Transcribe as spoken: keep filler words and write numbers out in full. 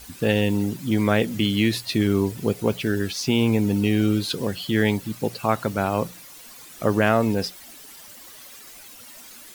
than you might be used to with what you're seeing in the news or hearing people talk about around this